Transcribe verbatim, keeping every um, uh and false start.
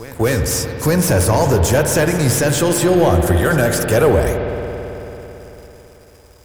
Quince. Quince has all the jet-setting essentials you'll want for your next getaway.